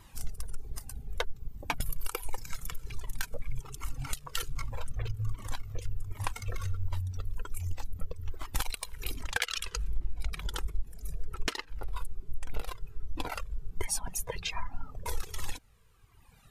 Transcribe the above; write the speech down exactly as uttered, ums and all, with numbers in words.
This one's the Charo.